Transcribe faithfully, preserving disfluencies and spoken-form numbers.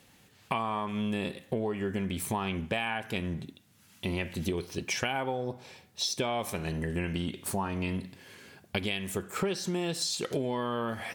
um, or you're going to be flying back and and you have to deal with the travel stuff, and then you're going to be flying in again for Christmas, or